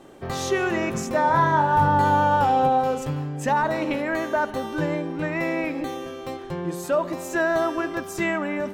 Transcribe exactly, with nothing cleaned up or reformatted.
Shooting stars, tired of hearing about the bling bling. You're so concerned with material